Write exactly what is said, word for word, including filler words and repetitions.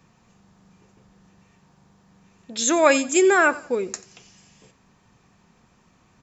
джой иди нахуй